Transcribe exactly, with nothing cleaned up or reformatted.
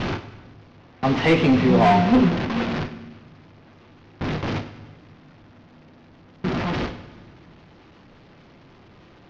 I'm taking too long.